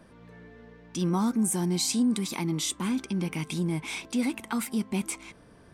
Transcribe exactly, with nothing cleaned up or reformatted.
Die Morgensonne schien durch einen Spalt in der Gardine direkt auf ihr Bett